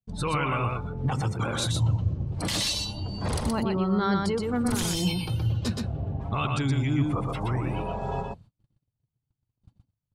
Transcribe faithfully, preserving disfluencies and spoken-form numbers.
Soy love, nothing personal. What you will not do for money, I'll do you for free.